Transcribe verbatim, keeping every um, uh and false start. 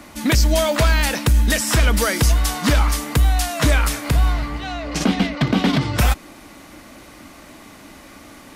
Miss Worldwide, let's celebrate. Yeah, yeah.